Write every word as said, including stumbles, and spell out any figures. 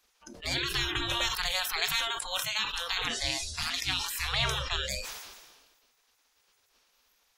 నీళ్లు తాగడం వల్ల కలిగే ఫలితాలను పూర్తిగా పొందాలంటే దానికి ఒక సమయం ఉంటుంది.